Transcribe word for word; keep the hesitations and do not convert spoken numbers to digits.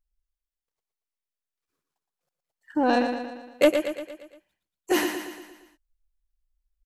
はい。え